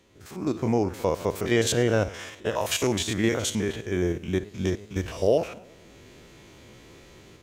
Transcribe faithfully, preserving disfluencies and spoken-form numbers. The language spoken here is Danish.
fuldt på mål for, for, for det, jeg sagde der. Jeg opstår, hvis det virker sådan lidt, øh, lidt, lidt, lidt hårdt.